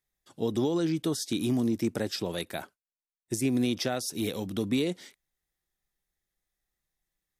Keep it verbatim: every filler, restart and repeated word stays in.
O dôležitosti imunity pre človeka. Zimný čas je obdobie,